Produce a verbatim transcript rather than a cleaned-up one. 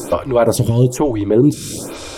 Så nu er der så røget to i mellem.